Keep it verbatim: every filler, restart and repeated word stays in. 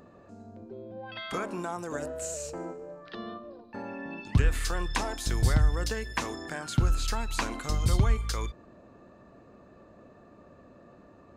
Putting on the Ritz. Different types who wear a day coat, pants with stripes and cutaway coat.